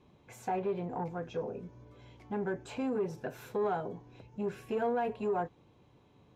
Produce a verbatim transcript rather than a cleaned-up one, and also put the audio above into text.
excited and overjoyed. Number two is the flow. You feel like you are